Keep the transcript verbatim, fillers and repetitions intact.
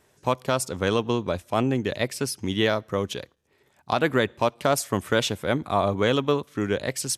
Podcast available by funding the Access Media project. Other great podcasts from Fresh F M are available through the Access